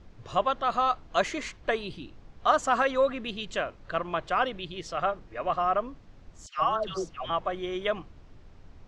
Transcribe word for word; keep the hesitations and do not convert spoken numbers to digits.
भवतः अशिष्टैः असहयोगिभिः च कर्मचारिभिः सह व्यवहारं साधु समापयेयम्।